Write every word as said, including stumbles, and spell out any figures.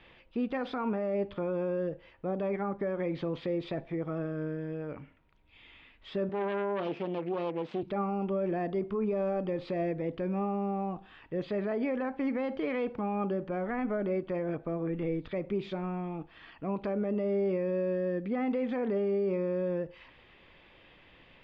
quitte à s'en mettre, va d'un grand cœur exaucer sa fureur. Ce beau à Geneviève si tendre la dépouilla de ses vêtements, de ses aïeux la fit vêtir et prendre par un volet fort rude et très puissant, l'ont amené euh, bien désolé. Euh,